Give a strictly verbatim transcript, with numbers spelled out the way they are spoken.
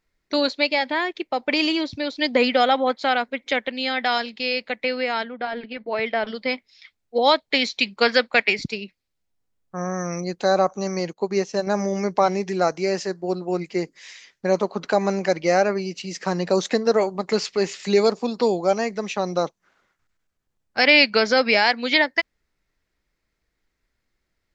तो उसमें क्या था कि पपड़ी ली, उसमें उसने दही डाला बहुत सारा, फिर चटनियां डाल के, कटे हुए आलू डाल के, बॉइल्ड आलू थे, बहुत टेस्टी, गजब का टेस्टी। हम्म ये तो यार आपने मेरे को भी ऐसे ना मुंह में पानी दिला दिया ऐसे बोल बोल के। मेरा तो खुद का मन कर गया यार अब ये चीज खाने का। उसके अंदर मतलब फ्लेवरफुल तो होगा ना एकदम शानदार। अरे गजब यार, मुझे लगता